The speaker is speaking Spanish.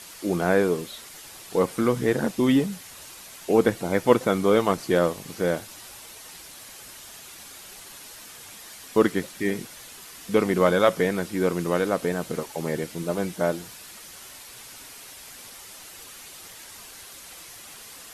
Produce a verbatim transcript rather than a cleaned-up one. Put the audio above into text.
Una de dos. O es flojera tuya o te estás esforzando demasiado. O sea, porque es que dormir vale la pena, sí, dormir vale la pena, pero comer es fundamental.